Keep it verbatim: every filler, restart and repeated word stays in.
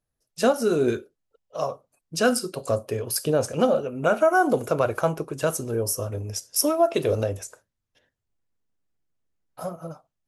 ジャズ、あ、ジャズとかってお好きなんですか？なんか、ララランドも多分あれ監督ジャズの要素あるんです。そういうわけではないですか？ああ、